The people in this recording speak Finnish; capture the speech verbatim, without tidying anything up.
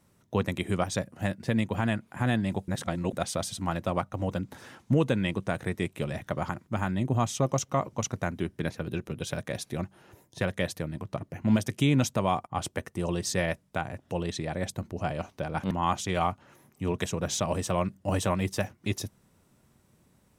kuitenkin hyvä. Se, se niin kuin hänen, hänen niin kuin tässä asiassa mainitaan, vaikka muuten, muuten niin kuin tämä kritiikki oli ehkä vähän, vähän niin kuin hassua, koska, koska tämän tyyppinen selvityspyyntö selkeästi on, selkeästi on niin kuin tarpeen. Mun mielestä kiinnostava aspekti oli se, että, että poliisijärjestön puheenjohtaja lähti mm. asiaa julkisuudessa. Ohisalo on, Ohisalo on itse, itse